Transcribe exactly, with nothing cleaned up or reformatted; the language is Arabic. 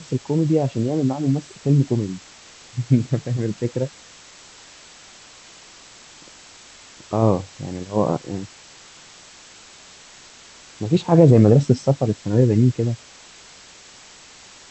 في الكوميدي عشان يعمل معاه ممثل فيلم كوميدي. انت فاهم الفكرة؟ اه يعني اللي هو يعني مفيش حاجة زي مدرسة السفر الثانوية بنين كده.